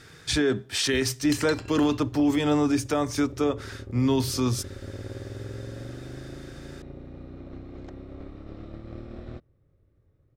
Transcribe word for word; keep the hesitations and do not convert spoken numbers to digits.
Ще шести след първата половина на дистанцията, но с...